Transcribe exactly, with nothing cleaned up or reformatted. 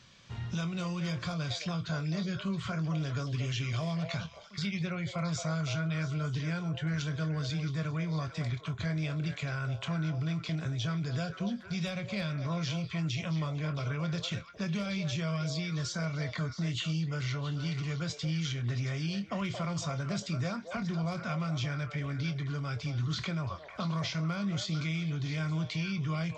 لە منەوەوریا کاڵە سلااوان لێبێت و فەرمونون لەگەڵ درێژەی هەواڵەکان. وەزیری دەرەوەی فەڕەنسا ژان-ئێڤ لۆ دریان و توێژ لەگەڵ وەزیری دەرەوەی وڵاتە یەکگرتووەکانی ئەمریکا ئەنتۆنی بلینکن ئەنجام دەدات و دیدارەکەیان ڕۆژی پێنجی ئەم مانگە بەڕێوە دەچێت. لە دوای جیاوازی لەسەر ڕێکەوتنێکی بەرژەوەندی گرێبەستی ژێردەریایی ئەوەی فەڕەنسا لەدەستیدا، هەردوو وڵات ئامانجیانە پەیوەندی دیبلۆماتی دروستکەنەوە. ئەمڕۆ شەمە نووسینگەی لۆ دریان وتی دوای